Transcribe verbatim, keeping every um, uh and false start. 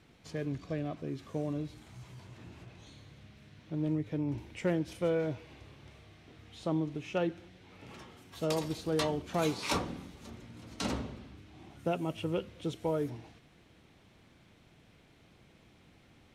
Head and clean up these corners, and then we can transfer some of the shape. So obviously I'll trace that much of it just by